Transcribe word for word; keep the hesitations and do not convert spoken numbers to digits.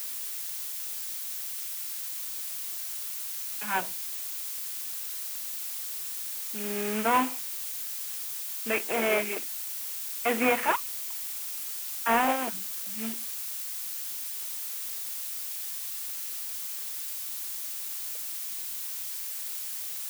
Ajá. No. De- eh, ¿Es vieja? Ah, ujú.